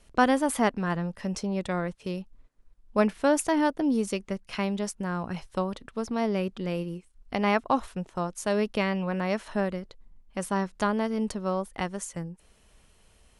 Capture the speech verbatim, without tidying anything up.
But as I said, madam, continued Dorothy, when first I heard the music that came just now, I thought it was my late lady's, and I have often thought so again when I have heard it, as I have done at intervals ever since.